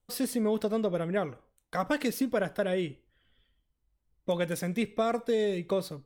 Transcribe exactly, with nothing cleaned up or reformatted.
No sé si me gusta tanto para mirarlo. Capaz que sí para estar ahí. Porque te sentís parte y cosas.